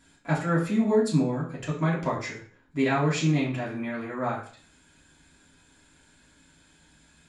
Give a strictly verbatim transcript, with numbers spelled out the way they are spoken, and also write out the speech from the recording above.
After a few words more, I took my departure, the hour she named having nearly arrived.